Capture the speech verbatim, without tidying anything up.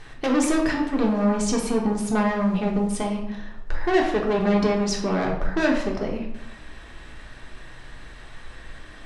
It was so comforting always to see them smile and hear them say, "Perfectly, my dear Miss Flora, perfectly."